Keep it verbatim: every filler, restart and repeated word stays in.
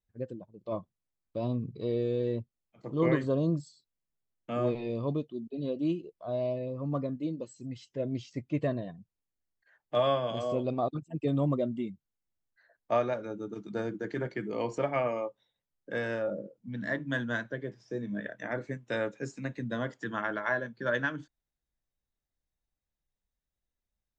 الحاجات اللي حضرتها، فاهم إيه؟ طب لورد اوف ذا كويس. رينجز اه. وهوبيت والدنيا دي آه هم جامدين، بس مش مش سكتي انا يعني. اه. بس اه. لما قريت يمكن ان هم جامدين. اه لا ده ده ده ده ده كده كده هو بصراحة آه، من اجمل ما انتجت السينما. يعني عارف انت تحس انك اندمجت مع العالم كده، اي نعم.